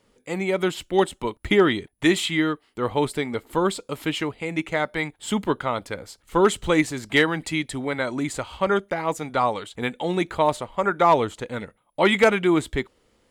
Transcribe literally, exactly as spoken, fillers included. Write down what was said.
any other sports book, period. This year, they're hosting the first official handicapping super contest. First place is guaranteed to win at least one hundred thousand dollars, and it only costs one hundred dollars to enter. All you got to do is pick